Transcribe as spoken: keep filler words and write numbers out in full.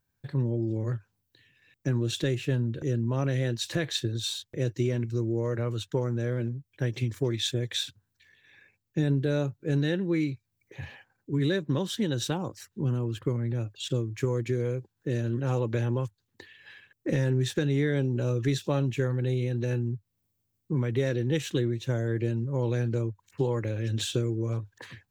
Second World War and was stationed in Monahans, Texas at the end of the war. And I was born there in nineteen forty-six. And uh, and then we we lived mostly in the South when I was growing up, so Georgia and Alabama. And we spent a year in uh, Wiesbaden, Germany, and then my dad initially retired in Orlando, Florida. And so uh,